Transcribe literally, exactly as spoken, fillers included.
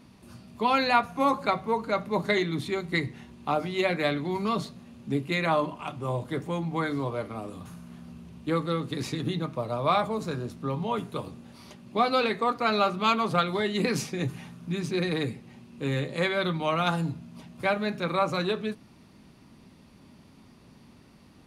con la poca, poca, poca ilusión que había de algunos de que, era, que fue un buen gobernador. Yo creo que se vino para abajo, se desplomó y todo. Cuando le cortan las manos al güey ese, dice eh, Eber Morán, Carmen Terraza, yo pienso